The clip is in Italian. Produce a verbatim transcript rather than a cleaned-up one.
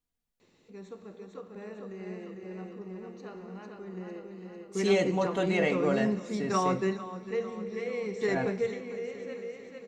Perché soprattutto per, le, per la pronuncia non ha quelle... Sì, è molto di regole. Sì, sì. Dell'inglese, certo. Perché l'inglese